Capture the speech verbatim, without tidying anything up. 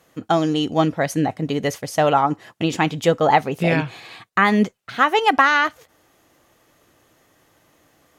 only one person that can do this for so long when you're trying to juggle everything. Yeah. And having a bath